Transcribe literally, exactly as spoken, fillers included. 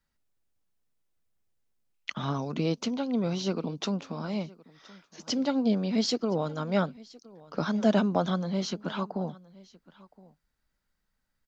아, 우리 팀장님이 회식을 엄청 좋아해. 그래서 팀장님이 회식을 원하면 그 한 달에 한 번 하는 회식을 하고,